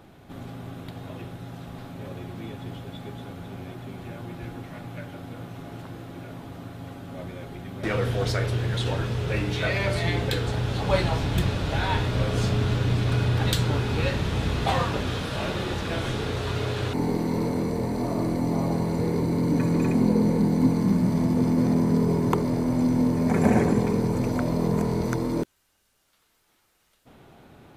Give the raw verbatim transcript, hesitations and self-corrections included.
Yeah, they we intentionally skip seventeen and eighteen. Yeah, we did. We're trying to catch up there. Probably that we do. The other four sites within your squadron, they each have yeah, man. Players. I'm waiting on you to die. I need to go to bed. I think it's coming.